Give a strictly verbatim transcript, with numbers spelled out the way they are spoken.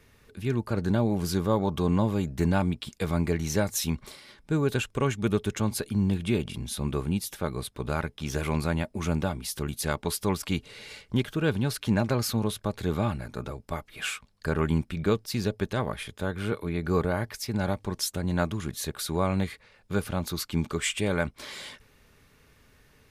Wielu kardynałów wzywało do nowej dynamiki ewangelizacji. Były też prośby dotyczące innych dziedzin: sądownictwa, gospodarki, zarządzania urzędami Stolicy Apostolskiej. Niektóre wnioski nadal są rozpatrywane, dodał papież. Caroline Pigozzi zapytała się także o jego reakcję na raport w stanie nadużyć seksualnych we francuskim kościele.